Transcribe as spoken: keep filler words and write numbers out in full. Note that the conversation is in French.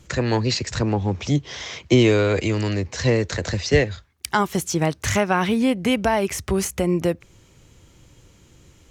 extrêmement riche, extrêmement rempli, et, euh, et on en est très très très fiers. Un festival très varié, débats, expos, stand-up,